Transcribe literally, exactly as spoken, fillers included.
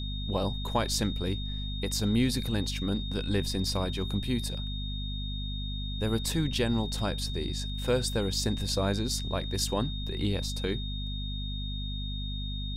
Well, quite simply, it's a musical instrument that lives inside your computer. There are two general types of these. First, there are synthesizers like this one, the E S two.